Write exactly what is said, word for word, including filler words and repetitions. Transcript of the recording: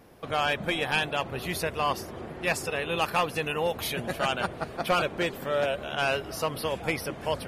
Guy, put your hand up, as you said last yesterday. It looked like I was in an auction trying to trying to bid for uh, some sort of piece of pottery.